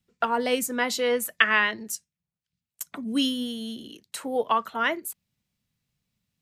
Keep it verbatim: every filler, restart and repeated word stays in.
our laser measures, and we taught our clients